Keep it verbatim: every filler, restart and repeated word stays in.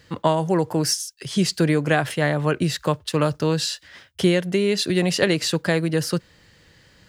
a holokauszt historiográfiájával is kapcsolatos kérdés, ugyanis elég sokáig ugye a